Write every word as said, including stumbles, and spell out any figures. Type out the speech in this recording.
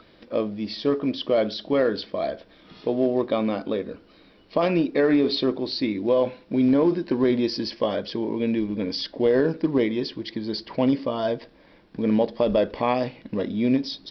of the circumscribed square is five, but we'll work on that later. Find the area of circle C. Well, we know that the radius is five, so what we're going to do, we're going to square the radius, which gives us twenty-five. We're going to multiply by pi and write units.